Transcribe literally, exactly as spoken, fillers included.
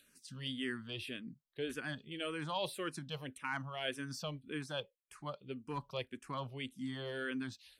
three-year vision. Because, you know, there's all sorts of different time horizons. Some There's that tw- the book, like the twelve-week year, and there's